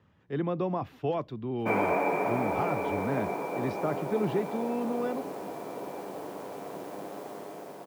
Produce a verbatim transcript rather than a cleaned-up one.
Ele mandou uma foto do, do rádio, né? Ele está aqui, pelo jeito, não é no